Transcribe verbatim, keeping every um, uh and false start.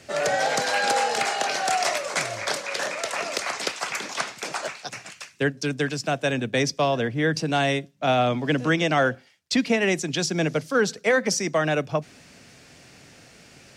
They're, they're just not that into baseball. They're here tonight. Um, we're going to bring in our two candidates in just a minute. But first, Erica C. Barnett of Pub...